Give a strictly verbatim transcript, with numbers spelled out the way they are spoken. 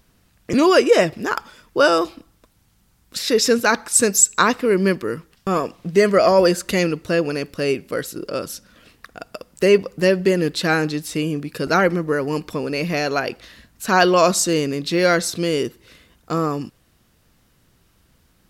You know what? Yeah, nah. Well, shit, since I since I can remember, um, Denver always came to play when they played versus us. Uh, they've they've been a challenging team because I remember at one point when they had like Ty Lawson and J R. Smith. Um,